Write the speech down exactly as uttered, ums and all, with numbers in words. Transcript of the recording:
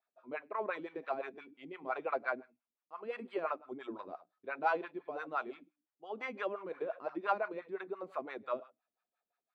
Metro റെയിലിന്റെ കാര്യത്തിൽ ഇനി മറികടക്കാൻ അമേരിക്കയാണ് മുന്നിലുള്ളത്. രണ്ടായിരത്തി പതിനാലിൽ മോദി ഗവൺമെന്റ് അധികാരം ഏറ്റെടുക്കുന്ന സമയത്ത്